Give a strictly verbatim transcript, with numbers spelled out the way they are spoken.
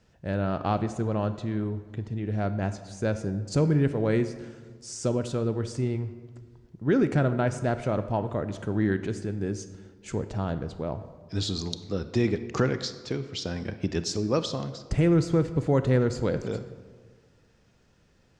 And uh, obviously went on to continue to have massive success in so many different ways, so much so that we're seeing really kind of a nice snapshot of Paul McCartney's career just in this short time as well. And this was a dig at critics, too, for saying uh, he did silly love songs. Taylor Swift before Taylor Swift. Yeah.